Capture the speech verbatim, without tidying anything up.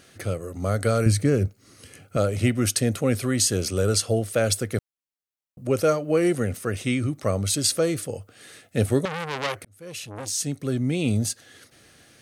cover. My God is good. Uh, Hebrews ten twenty-three says, let us hold fast the confession without wavering, for he who promised is faithful. And if we're going to have a right confession, it simply means